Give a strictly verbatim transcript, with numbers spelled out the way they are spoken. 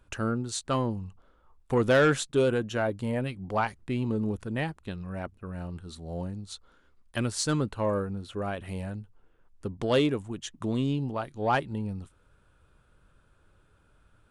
turned to stone, for there stood a gigantic black demon with a napkin wrapped around his loins, and a scimitar in his right hand, the blade of which gleamed like lightning in the